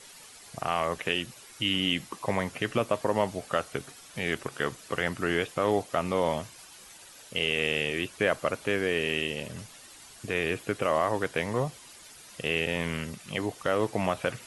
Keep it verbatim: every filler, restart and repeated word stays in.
Ah, ok. ¿Y como en qué plataforma buscaste? Eh, porque, por ejemplo, yo he estado buscando, eh, viste, aparte de, de este trabajo que tengo, em, he buscado cómo hacer